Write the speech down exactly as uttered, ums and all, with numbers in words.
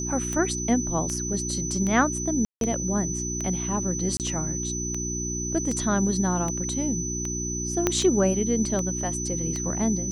Her first impulse was to denounce the maid at once and have her discharged. But the time was not opportune, so she waited until the festivities were ended.